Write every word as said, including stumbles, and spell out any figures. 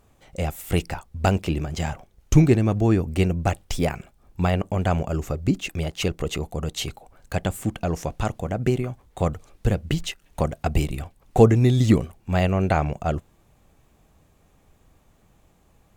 E Afrika bang' Kilimanjaro, tungene maboyo gin Batian, ma en ondamo aluf abich mia achiel prochiko kod ochiko, kata fut aluf apar kod abiriyo kod prabich kod abiriyo, kod Nelion, ma en ondamo aluf